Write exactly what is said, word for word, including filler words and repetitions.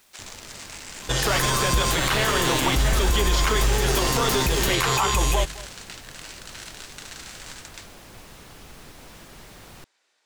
Track set up and carrying the weight, so get it straight, there's no further debate. I can roll.